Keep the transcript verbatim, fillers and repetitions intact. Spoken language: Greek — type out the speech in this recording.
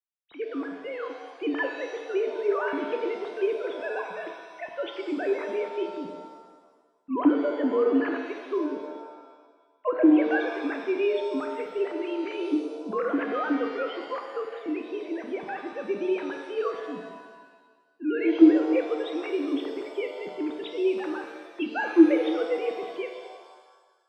Για το Ματθαίο, την Αλφα Επιστολή του Ιωάννη και την Επιστολή προς Γαλάτας, καθώς και την Παλαιά Διαθήκη. Μόνο τότε μπορούν να αναπτυχθούν. Όταν διαβάζω τις μαρτυρίες που μας έστειλαν οι νέοι, μπορώ να δω αν το πρόσωπο αυτό που συνεχίζει να διαβάζει τα βιβλία μας ή όχι. Γνωρίζουμε ότι από το σημερινούς επισκέπτες στην ιστοσελίδα μας υπάρχουν περισσότεροι επισκέπτες.